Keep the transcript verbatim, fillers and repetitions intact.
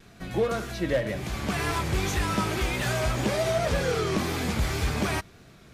Город Челябинск.